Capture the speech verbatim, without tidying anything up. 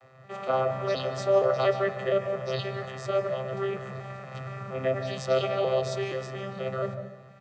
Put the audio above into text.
Stop wishing solar hybrid kit from the Energy seven on the reef. When Energy seven L L C is the inventor.